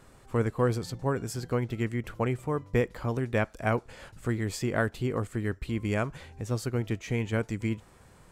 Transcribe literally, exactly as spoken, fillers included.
For the cores that support it, this is going to give you twenty-four bit color depth out for your C R T or for your P V M. It's also going to change out the V G